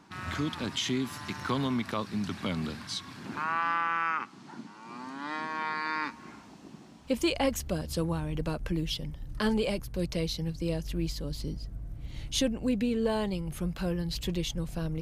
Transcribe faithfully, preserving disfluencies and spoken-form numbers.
could achieve economical independence. If the experts are worried about pollution and the exploitation of the Earth's resources, shouldn't we be learning from Poland's traditional family